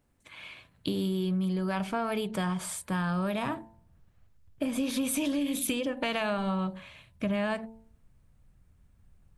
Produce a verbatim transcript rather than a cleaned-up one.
Y mi lugar favorito hasta ahora es difícil de decir, pero creo